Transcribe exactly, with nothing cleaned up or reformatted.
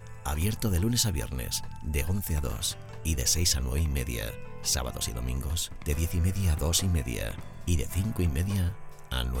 Abierto de lunes a viernes, de once a dos y de seis a nueve y media. Sábados y domingos, de diez y media a dos y media y de cinco y media a nueve.